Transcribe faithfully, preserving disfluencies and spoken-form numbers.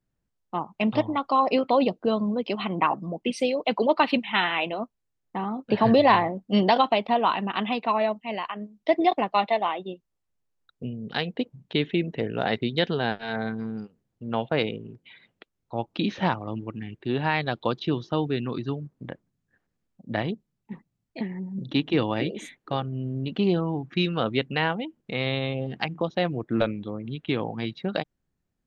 Ờ, em thích Ồ. nó có yếu tố giật gân với kiểu hành động một tí xíu, em cũng có coi phim hài nữa. Đó thì không biết là ừ, đó có phải thể loại mà anh hay coi không, hay là anh thích nhất là coi thể loại gì? Ừ, anh thích cái phim thể loại, thứ nhất là nó phải có kỹ xảo là một này, thứ hai là có chiều sâu về nội dung. Đ- đấy, À, cái kiểu ấy. yes. Còn những cái kiểu phim ở Việt Nam ấy, ê, anh có xem một lần rồi, như kiểu ngày trước anh